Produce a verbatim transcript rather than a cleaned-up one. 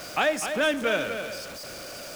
Ice Climbers.